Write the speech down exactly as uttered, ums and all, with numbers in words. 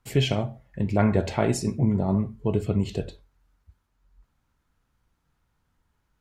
Fischer entlang der Theiß in Ungarn wurde vernichtet.